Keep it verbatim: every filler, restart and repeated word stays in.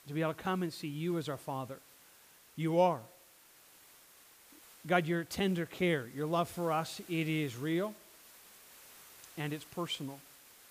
to be able to come and see you as our Father. You are. God, your tender care, your love for us, it is real and it's personal.